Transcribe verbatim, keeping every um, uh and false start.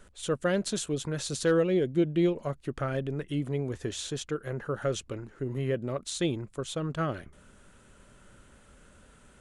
Sir Francis was necessarily a good deal occupied in the evening with his sister and her husband, whom he had not seen for some time.